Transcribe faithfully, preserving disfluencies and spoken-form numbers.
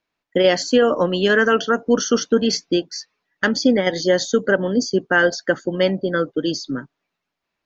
Creació o millora dels recursos turístics amb sinergies supramunicipals que fomentin el turisme.